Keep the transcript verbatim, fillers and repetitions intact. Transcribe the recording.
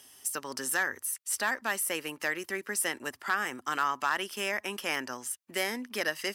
desserts. Start by saving thirty-three percent with Prime on all body care and candles. Then get a